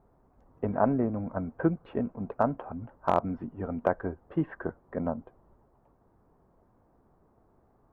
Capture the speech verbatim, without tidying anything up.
In Anlehnung an Pünktchen und Anton haben sie ihren Dackel Piefke genannt.